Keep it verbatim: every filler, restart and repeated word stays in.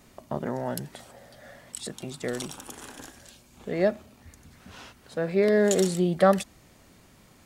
other one, except he's dirty. So yep. So here is the dumpster.